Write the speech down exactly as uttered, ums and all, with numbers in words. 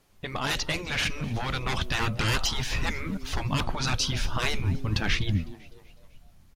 Im Altenglischen wurde noch der Dativ "him" vom Akkusativ "hein" unterschieden.